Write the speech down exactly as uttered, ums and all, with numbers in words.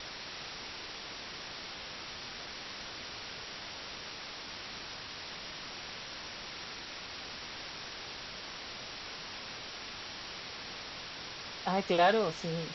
Ah, claro, sí,